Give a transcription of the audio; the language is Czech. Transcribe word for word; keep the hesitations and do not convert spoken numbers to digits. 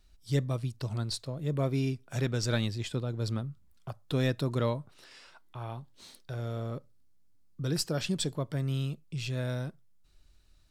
je baví tohle, je baví hry bez hranic, když to tak vezmem. A to je to gro. A e, byli strašně překvapení, že